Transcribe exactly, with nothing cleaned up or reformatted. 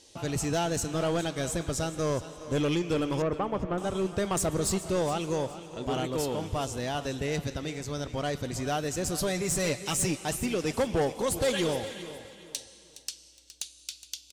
Felicidades, enhorabuena que estén pasando de lo lindo, de lo mejor. Vamos a mandarle un tema sabrosito, algo, algo para rico. Los compas de A del D F también que suenan por ahí. Felicidades, eso suena y dice así, a estilo de combo costeño.